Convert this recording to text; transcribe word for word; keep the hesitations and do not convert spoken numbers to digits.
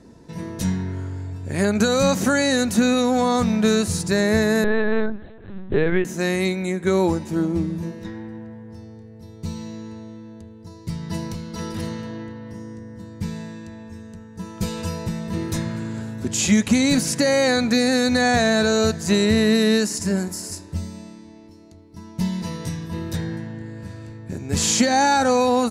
and a friend to understand everything you're going through. But you keep standing at a distance, and the shadows